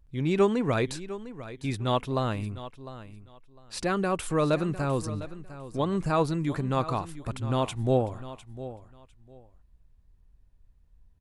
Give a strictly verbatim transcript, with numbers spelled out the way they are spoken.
You need only write, he's not lying. Stand out for eleven thousand. one thousand you can knock off, but not more.